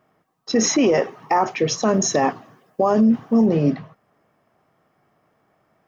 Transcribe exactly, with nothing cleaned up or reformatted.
To see it after sunset, one will need